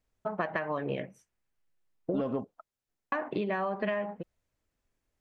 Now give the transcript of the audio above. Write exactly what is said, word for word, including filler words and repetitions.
Patagonias. Lo que, Y la otra